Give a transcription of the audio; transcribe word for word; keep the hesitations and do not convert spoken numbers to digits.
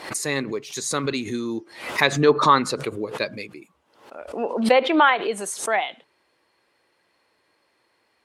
sandwich to somebody who has no concept of what that may be? Vegemite is a spread.